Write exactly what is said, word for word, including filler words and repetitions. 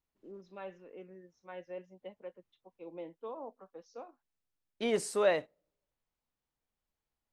os mais, eles mais velhos interpretam tipo o quê? O mentor, o professor? Isso é.